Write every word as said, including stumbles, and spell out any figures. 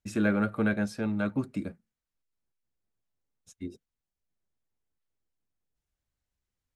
Y si la conozco una canción acústica. Sí.